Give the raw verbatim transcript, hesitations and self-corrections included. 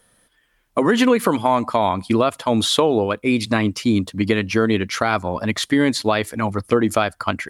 Originally from Hong Kong, he left home solo at age nineteen to begin a journey to travel and experience life in over thirty-five countries.